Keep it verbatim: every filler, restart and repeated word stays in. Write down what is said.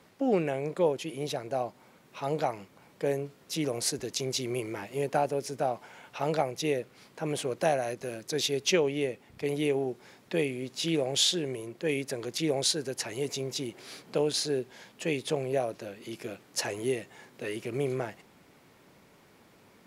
不能够去影响到航港跟基隆市的经济命脉，因为大家都知道，航港界他们所带来的这些就业跟业务，对于基隆市民，对于整个基隆市的产业经济，都是最重要的一个产业的一个命脉。